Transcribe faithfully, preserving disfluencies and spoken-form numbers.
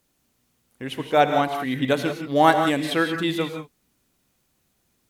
Here's what God wants for you. He doesn't want the uncertainties of